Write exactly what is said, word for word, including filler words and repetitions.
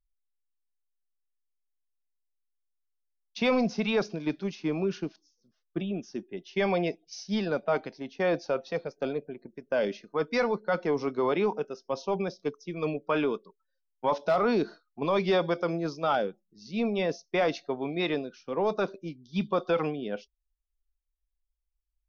Чем интересны летучие мыши в, в принципе? Чем они сильно так отличаются от всех остальных млекопитающих? Во-первых, как я уже говорил, это способность к активному полету. Во-вторых, многие об этом не знают. Зимняя спячка в умеренных широтах и гипотермия.